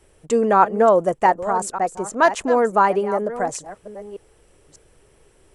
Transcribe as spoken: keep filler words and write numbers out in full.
do not know that that prospect is much more inviting than the present.